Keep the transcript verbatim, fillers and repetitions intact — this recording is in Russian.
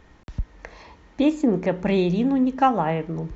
песенка про ирину николаевну